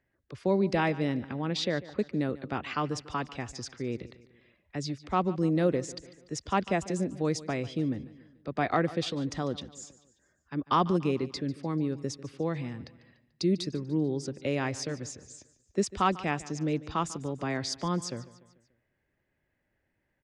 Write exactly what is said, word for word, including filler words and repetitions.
Before we dive in, I want to share a quick note about how this podcast is created. As you've probably noticed, this podcast isn't voiced by a human, but by artificial intelligence. I'm obligated to inform you of this beforehand, due to the rules of A I services. This podcast is made possible by our sponsor,